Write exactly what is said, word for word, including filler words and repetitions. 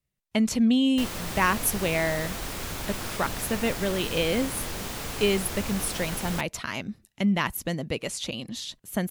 And to me, that's where the crux of it really is, is the constraints on my time. And that's been the biggest change since